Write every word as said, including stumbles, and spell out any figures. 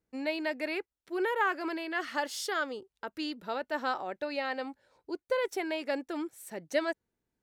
चेन्नैनगरे पुनरागमनेन हर्षामि, अपि भवतः आटोयानम् उत्तरचेन्नै गन्तुं सज्जम् अस्ति?